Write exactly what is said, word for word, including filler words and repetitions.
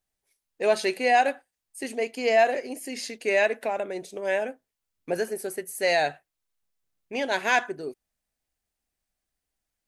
Eu achei que era, cismei que era, insisti que era e claramente não era. Mas assim, se você disser, mina, rápido.